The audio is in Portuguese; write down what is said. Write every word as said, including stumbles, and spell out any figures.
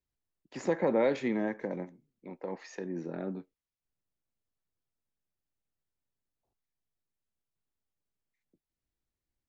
Que sacanagem, né, cara? Não tá oficializado.